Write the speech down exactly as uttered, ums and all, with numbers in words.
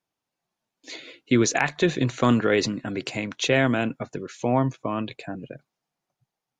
He was active in fundraising and became chairman of the Reform Fund Canada.